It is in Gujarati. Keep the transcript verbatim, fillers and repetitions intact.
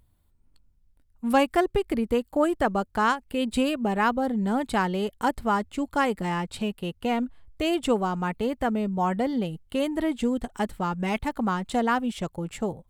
વૈકલ્પિક રીતે, કોઈ તબક્કા કે જે બરાબર ન ચાલે અથવા ચૂકાઈ ગયા છે કે કેમ તે જોવા માટે તમે મૉડલને કેન્દ્ર જૂથ અથવા બેઠકમાં ચલાવી શકો છો.